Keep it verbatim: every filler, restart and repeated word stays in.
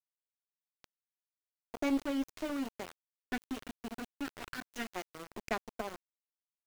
Yn dweud clywydau, mae hi wedi gweithio adre heddiw i gadw bore.